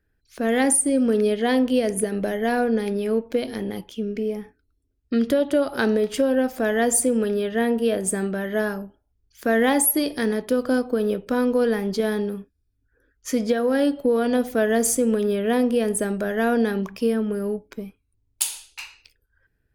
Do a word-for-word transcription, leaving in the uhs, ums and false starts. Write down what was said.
Farasi mwenye rangi ya zambarau na nyeupe anakimbia. Mtoto amechora farasi mwenye rangi ya zambarau. Farasi anatoka kwenye pango la njano. Sijawahi kuona farasi mwenye rangi ya zambarau na mkia mweupe.